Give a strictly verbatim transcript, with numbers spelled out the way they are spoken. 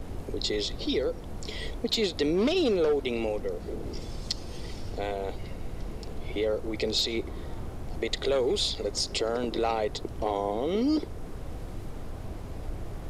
which is here, which is the main loading motor. Uh, here we can see a bit close. Let's turn the light on.